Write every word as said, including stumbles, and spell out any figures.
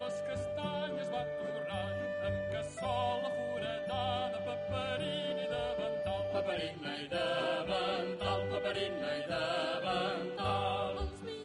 Les castanyes va torrant amb cassola foradada, paperina i davantal, paperina i davantal, paperina i davantal.